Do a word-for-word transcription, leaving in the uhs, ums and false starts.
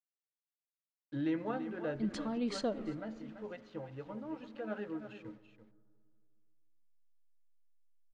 Les moines de la ville Entirely exploitaient so. les massifs forestiers environnants jusqu'à la Révolution.